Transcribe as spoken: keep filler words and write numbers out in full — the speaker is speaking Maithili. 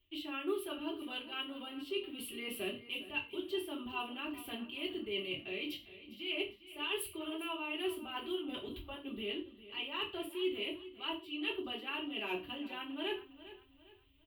विषाणु सभक वर्गानुवंशिक विश्लेषण एकटा उच्च संभावनाक संकेत देने अछि जे सार्स कोरोना वायरस बादुर में उत्पन्न भेल आ या तऽ सीधे वा चीनक बाजार में राखल जानवरक